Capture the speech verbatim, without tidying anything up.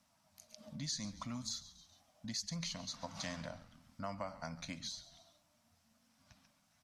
This includes distinctions of gender, number and case.